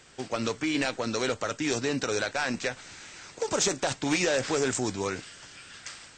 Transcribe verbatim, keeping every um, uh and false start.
cuando opina, cuando ve los partidos dentro de la cancha. ¿Cómo proyectas tu vida después del fútbol?